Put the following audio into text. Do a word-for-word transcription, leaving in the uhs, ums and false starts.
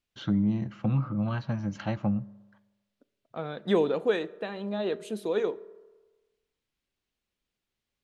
属于缝合吗？算是裁缝？呃，有的会，但应该也不是所有。